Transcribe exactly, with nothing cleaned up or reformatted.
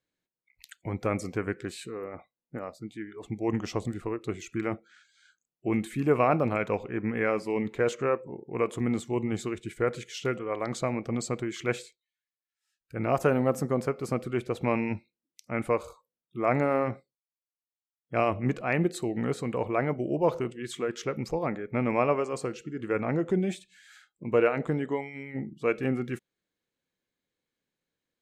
Und dann sind ja wirklich, äh, ja, sind die auf den Boden geschossen wie verrückt, solche Spieler. Und viele waren dann halt auch eben eher so ein Cash Grab oder zumindest wurden nicht so richtig fertiggestellt oder langsam und dann ist natürlich schlecht. Der Nachteil im ganzen Konzept ist natürlich, dass man einfach lange ja, mit einbezogen ist und auch lange beobachtet, wie es vielleicht schleppend vorangeht. Ne? Normalerweise hast du halt Spiele, die werden angekündigt und bei der Ankündigung, seitdem sind die